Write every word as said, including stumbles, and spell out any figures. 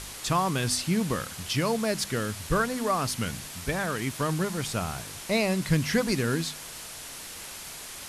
Thomas Huber, Joe Metzger, Bernie Rossman, Barry from Riverside, and contributors